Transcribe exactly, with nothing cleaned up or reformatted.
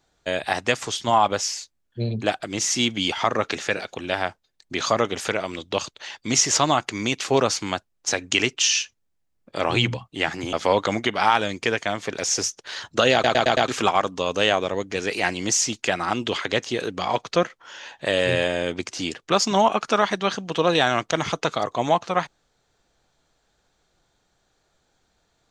اهداف وصناعه بس. مم. لا، ميسي بيحرك الفرقه كلها، بيخرج الفرقه من الضغط. ميسي صنع كميه فرص ما تسجلتش مم. رهيبه يعني، فهو كان ممكن يبقى اعلى من كده كمان في الاسيست. ضيع في العارضه، ضيع ضربات جزاء. يعني ميسي كان عنده حاجات يبقى اكتر مم. آه بكتير. بلس ان هو اكتر واحد واخد بطولات، يعني لو كان حتى كارقام هو اكتر واحد